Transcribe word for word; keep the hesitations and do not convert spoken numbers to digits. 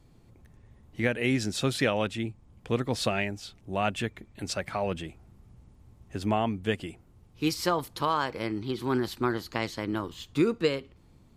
He got A's in sociology, political science, logic, and psychology. His mom, Vicky. He's self-taught, and he's one of the smartest guys I know. Stupid,